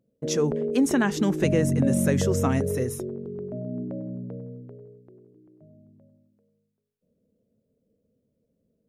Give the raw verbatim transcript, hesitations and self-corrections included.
International figures in the social sciences.